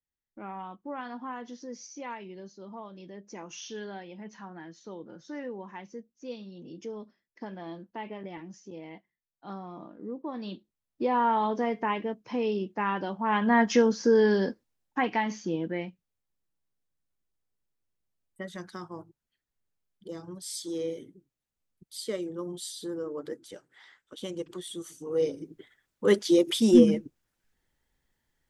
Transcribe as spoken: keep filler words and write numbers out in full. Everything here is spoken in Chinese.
呃，不然的话就是下雨的时候，你的脚湿了也会超难受的，所以我还是建议你就可能带个凉鞋。呃，如果你要再搭一个配搭的话，那就是快干鞋呗。想想看哈，凉鞋，下雨弄湿了我的脚，好像有点不舒服诶，我有洁癖耶。